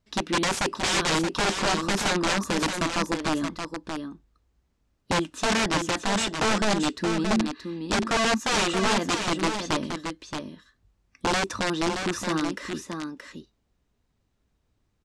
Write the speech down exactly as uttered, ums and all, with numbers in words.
qui lui laissait croire à une quelconque ressemblance avec cet Européen. Il tira de sa poche horrible et Toumine et commença à jouer avec la deux pierres. L'étranger poussa un cri.